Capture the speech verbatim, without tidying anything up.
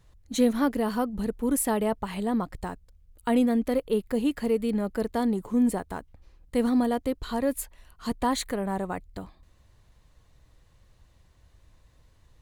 जेव्हा ग्राहक भरपूर साड्या पाहायला मागतात आणि नंतर एकही खरेदी न करता निघून जातात तेव्हा मला ते फारच हताश करणारं वाटतं.